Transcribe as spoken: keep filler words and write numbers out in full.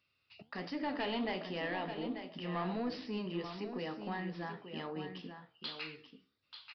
Katika kalenda ya Kiarabu, Jumamosi ndiyo siku ya kwanza ya wiki.